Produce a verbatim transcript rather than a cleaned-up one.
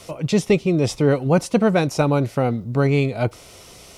Just thinking this through, what's to prevent someone from bringing a